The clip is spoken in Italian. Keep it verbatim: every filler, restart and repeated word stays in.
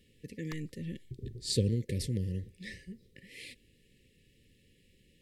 praticamente. Cioè. Sono un caso umano.